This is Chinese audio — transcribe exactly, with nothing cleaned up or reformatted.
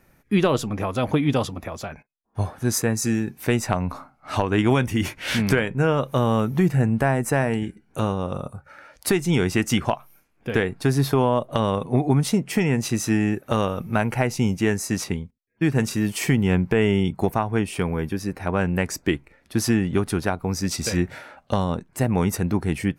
遇到了什么挑战，会遇到什么挑战？哦，这实在是非常好的一个问题。嗯、对，那呃，绿藤大概在呃最近有一些计划。对, 对，就是说，呃，我我们去去年其实呃蛮开心一件事情，绿藤其实去年被国发会选为就是台湾的 Next Big， 就是有九家公司其实呃在某一程度可以去